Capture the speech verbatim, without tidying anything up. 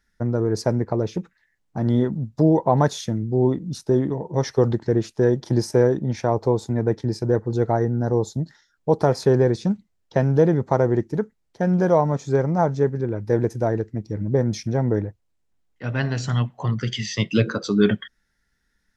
böyle sendikalaşıp hani bu amaç için, bu işte hoş gördükleri işte kilise inşaatı olsun ya da kilisede yapılacak ayinler olsun, o tarz şeyler için kendileri bir para biriktirip kendileri o amaç üzerinde harcayabilirler. Devleti dahil etmek yerine. Benim düşüncem böyle. Ya ben de sana bu konuda kesinlikle katılıyorum.